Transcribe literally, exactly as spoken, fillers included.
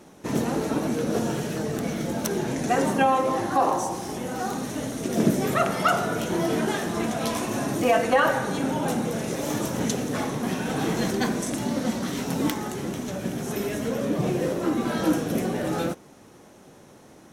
Venstre fast. Lediga.